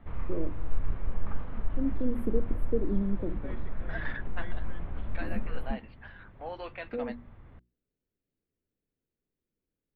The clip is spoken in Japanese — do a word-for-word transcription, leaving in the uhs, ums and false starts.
本当に仕事してる犬みたいな。一回だけじゃないです。盲導犬とかめ